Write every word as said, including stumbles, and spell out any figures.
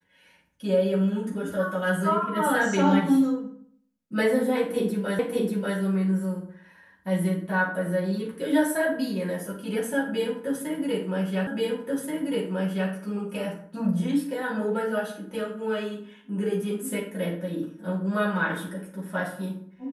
Que aí é muito gostosa da lasanha, eu queria Só, saber, só mas, quando. mas eu já entendi, mais- entendi mais ou menos o- as etapas aí, porque eu já sabia, né? Só queria saber o teu segredo, mas já saber o teu segredo, mas já que tu não quer, tu diz que é amor, mas eu acho que tem algum aí ingrediente secreto aí, alguma mágica que tu faz que.